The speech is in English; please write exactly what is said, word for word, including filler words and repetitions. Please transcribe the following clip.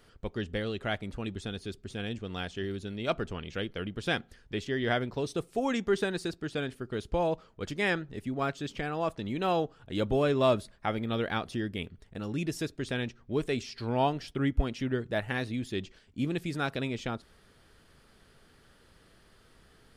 Booker's barely cracking twenty percent assist percentage when last year he was in the upper twenties, right? thirty percent. This year you're having close to forty percent assist percentage for Chris Paul, which again, if you watch this channel often, you know your boy loves having another out-to-your game. An elite assist percentage with a strong three-point shooter that has usage, even if he's not getting his shots